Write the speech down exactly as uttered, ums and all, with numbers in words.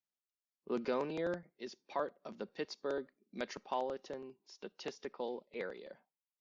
Ligonier is part of the Pittsburgh Metropolitan Statistical Area.